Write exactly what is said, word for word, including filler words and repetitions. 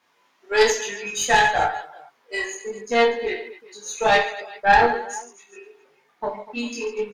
Rest Shata is intended to strike a balance between competing